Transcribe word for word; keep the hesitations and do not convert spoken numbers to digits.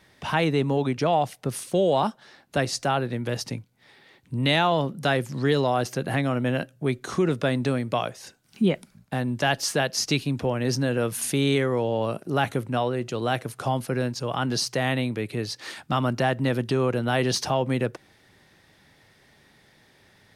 pay their mortgage off before they started investing. Now they've realised that, hang on a minute, we could have been doing both. Yeah. And that's that sticking point, isn't it, of fear or lack of knowledge or lack of confidence or understanding because mum and dad never do it and they just told me to.